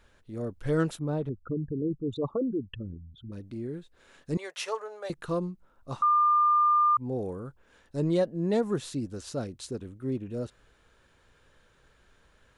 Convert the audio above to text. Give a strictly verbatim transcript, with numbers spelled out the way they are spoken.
Your parents might have come to Naples a hundred times, my dears, and your children may come a hundred more, and yet never see the sights that have greeted us.